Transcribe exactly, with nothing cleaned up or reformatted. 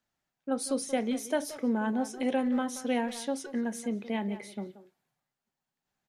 Los socialistas rumanos eran más reacios en la simple anexión.